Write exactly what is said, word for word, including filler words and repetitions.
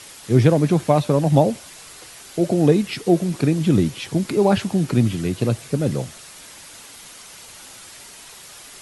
Eu geralmente eu faço ela normal, ou com leite, ou com creme de leite. Com, eu acho que com creme de leite ela fica melhor.